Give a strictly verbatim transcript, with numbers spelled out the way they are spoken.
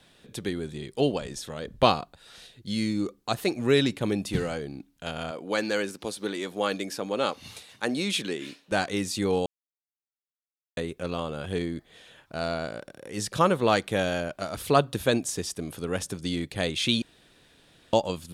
to be with you, always, right? But you, I think, really come into your own uh, when there is the possibility of winding someone up. And usually that is your Alana, who uh, is kind of like a, a flood defence system for the rest of the U K. She, a lot of